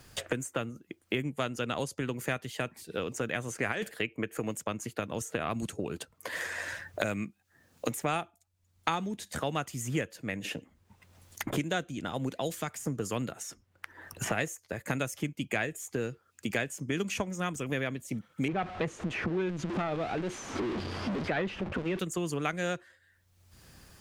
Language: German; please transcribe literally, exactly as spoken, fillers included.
wenn es dann irgendwann seine Ausbildung fertig hat und sein erstes Gehalt kriegt, mit fünfundzwanzig dann aus der Armut holt. Ähm, und zwar, Armut traumatisiert Menschen. Kinder, die in Armut aufwachsen, besonders. Das heißt, da kann das Kind die geilste, die geilsten Bildungschancen haben. Sagen wir, wir haben jetzt die mega besten Schulen, super, aber alles geil strukturiert und so. Solange